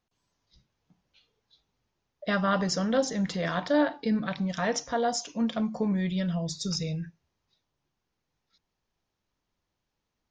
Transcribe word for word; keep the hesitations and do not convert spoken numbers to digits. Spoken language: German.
Er war besonders im Theater, im Admiralspalast und am Komödienhaus zu sehen.